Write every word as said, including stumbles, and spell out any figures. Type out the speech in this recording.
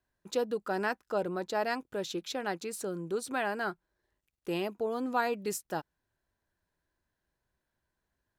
आमच्या दुकानांत कर्मचाऱ्यांक प्रशिक्षणाची संदूच मेळना तें पळोवन वायट दिसता.